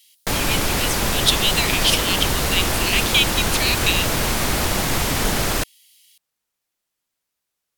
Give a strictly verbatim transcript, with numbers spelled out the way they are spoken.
You get through this bunch of other astrological things that I can't keep track of.